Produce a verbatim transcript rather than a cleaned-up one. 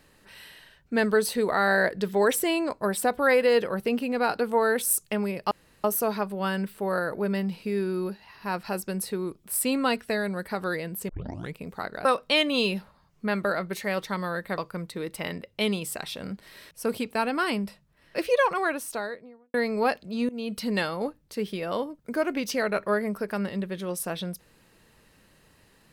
members who are divorcing or separated or thinking about divorce. And we also have one for women who have husbands who seem like they're in recovery and seem like making progress. So any member of Betrayal Trauma Recovery is welcome to attend any session. So keep that in mind. If you don't know where to start and you're wondering what you need to know to heal, go to B T R dot org and click on the individual sessions.